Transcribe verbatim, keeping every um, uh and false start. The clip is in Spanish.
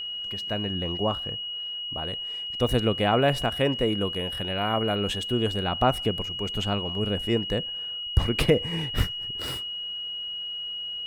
que está en el lenguaje, ¿vale? Entonces lo que habla esta gente y lo que en general hablan los estudios de la paz, que por supuesto es algo muy reciente, porque